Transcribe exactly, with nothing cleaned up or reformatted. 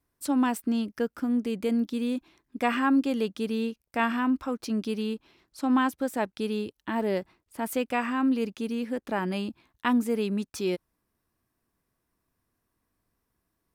समाजनि गोखों दैदेनगिरि, गाहाम गेलेगिरि, गाहाम फावथिंगिरि, समाज फोसाबगिरि आरो सासे गाहाम लिरगिरि होत्रानै आं जेरै मिथियो।